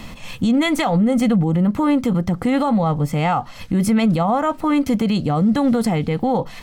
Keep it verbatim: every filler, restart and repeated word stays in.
있는지 없는지도 모르는 포인트부터 긁어 모아보세요. 요즘엔 여러 포인트들이 연동도 잘 되고